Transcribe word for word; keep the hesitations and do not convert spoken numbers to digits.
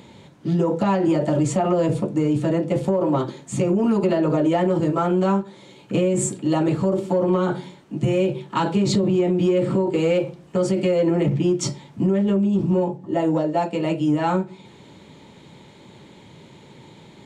local y aterrizarlo de, de diferente forma, según lo que la localidad nos demanda, es la mejor forma de aquello bien viejo que no se quede en un speech. No es lo mismo la igualdad que la equidad.